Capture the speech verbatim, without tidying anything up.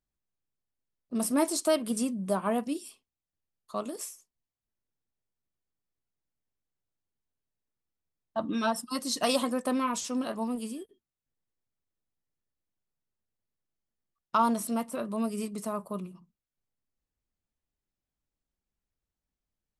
ما سمعتش طيب جديد عربي خالص؟ طب ما سمعتش اي حاجه لتامر عاشور من الالبوم الجديد؟ اه، انا سمعت الالبوم الجديد بتاعه كله.